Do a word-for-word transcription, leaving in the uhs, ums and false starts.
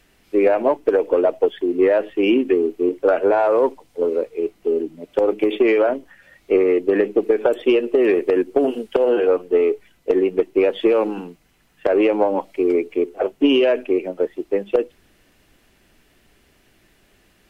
digamos, pero con la posibilidad, sí, de, de traslado por este, el motor que llevan, eh, del estupefaciente desde el punto de donde en la investigación sabíamos que, que partía, que es en Resistencia